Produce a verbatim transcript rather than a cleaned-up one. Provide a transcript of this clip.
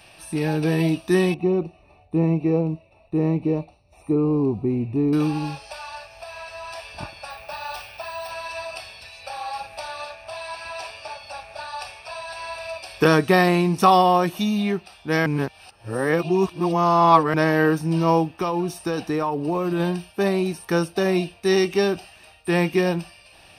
Yeah, they thinking, thinking, thinking, Scooby-Doo. The games are here, then Rebels Noir, and there's no ghost that they all wouldn't face, cause they thinking, thinking,